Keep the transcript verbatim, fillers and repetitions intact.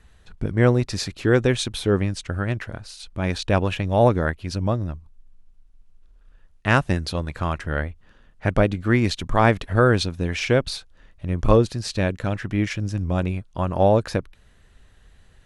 but merely to secure their subservience to her interests by establishing oligarchies among them. Athens, on the contrary, had by degrees deprived hers of their ships and imposed instead contributions in money on all except